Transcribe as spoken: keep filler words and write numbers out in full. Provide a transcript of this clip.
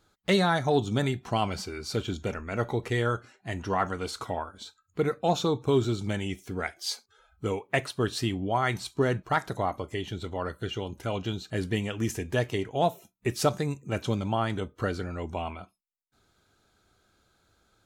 A I holds many promises, such as better medical care and driverless cars, but it also poses many threats. Though experts see widespread practical applications of artificial intelligence as being at least a decade off, it's something that's on the mind of President Obama.